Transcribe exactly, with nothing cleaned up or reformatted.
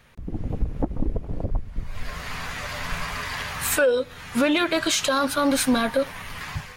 Phil, will you take a stance on this matter?